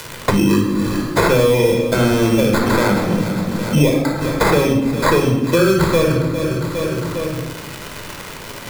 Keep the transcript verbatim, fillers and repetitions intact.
So, um, yeah, so, so bird,